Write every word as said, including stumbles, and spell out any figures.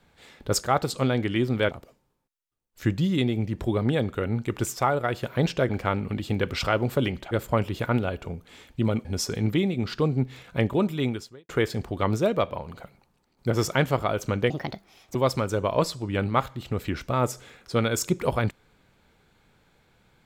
das gratis online gelesen werden habe. Für diejenigen, die programmieren können, gibt es zahlreiche einsteigen kann und ich in der Beschreibung verlinkt habe, freundliche Anleitungen, wie man in wenigen Stunden ein grundlegendes Raytracing-Programm selber bauen kann. Das ist einfacher, als man denken könnte. Sowas mal selber auszuprobieren macht nicht nur viel Spaß, sondern es gibt auch ein